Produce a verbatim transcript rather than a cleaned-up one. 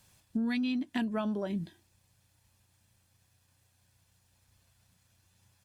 ringing and rumbling.